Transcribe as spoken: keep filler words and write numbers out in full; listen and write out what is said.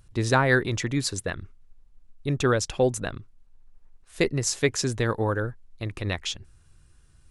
Desire introduces them. Interest holds them. Fitness fixes their order and connection.